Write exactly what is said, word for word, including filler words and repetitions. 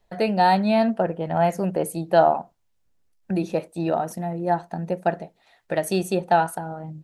No te engañen porque no es un tecito digestivo, es una bebida bastante fuerte. Pero sí, sí está basado en